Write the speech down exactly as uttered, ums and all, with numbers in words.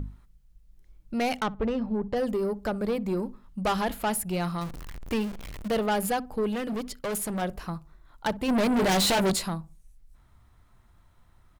ਮੈਂ ਆਪਣੇ ਹੋਟਲ ਦਿਓ ਕਮਰੇ ਦਿਓ ਬਾਹਰ ਫਸ ਗਿਆ ਹਾਂ ਤੇ ਦਰਵਾਜ਼ਾ ਖੋਲ੍ਹਣ ਵਿੱਚ ਅਸਮਰੱਥ ਹਾਂ ਅਤੇ ਮੈਂ ਨਿਰਾਸ਼ਾ ਵਿੱਚ ਹਾਂ।